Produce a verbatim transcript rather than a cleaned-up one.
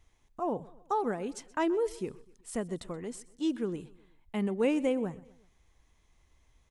"Oh, all right, I'm with you," said the Tortoise eagerly, and away they went.